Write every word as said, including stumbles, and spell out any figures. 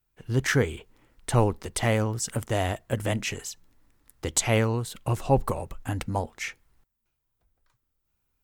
The tree told the tales of their adventures, the tales of Hobgob and Mulch.